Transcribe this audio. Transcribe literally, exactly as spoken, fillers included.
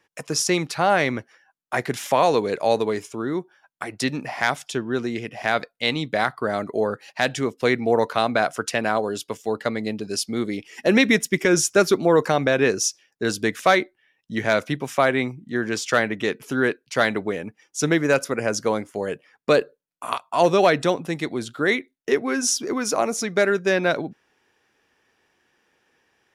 at the same time, I could follow it all the way through. I didn't have to really have any background or had to have played Mortal Kombat for ten hours before coming into this movie. And maybe it's because that's what Mortal Kombat is. There's a big fight. You have people fighting. You're just trying to get through it, trying to win. So maybe that's what it has going for it. But uh, although I don't think it was great, it was it was honestly better than... Uh,